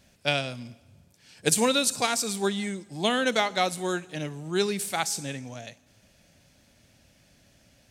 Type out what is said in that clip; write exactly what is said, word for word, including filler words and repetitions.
Um, it's one of those classes where you learn about God's word in a really fascinating way.